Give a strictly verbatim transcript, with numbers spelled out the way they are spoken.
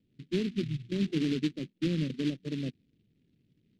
Il corso di scienze dell'educazione e della formazione